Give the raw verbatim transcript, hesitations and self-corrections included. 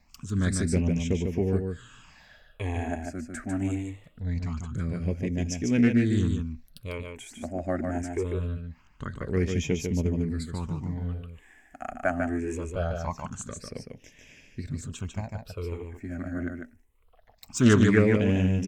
So Max had been on the show before. Uh, episode twenty, where he talked about healthy masculinity and yeah, just the wholehearted masculine. Talked about relationships, mother losers, father losers, boundaries, all kind of stuff. So you can also check that episode if you haven't heard it. So here we go, and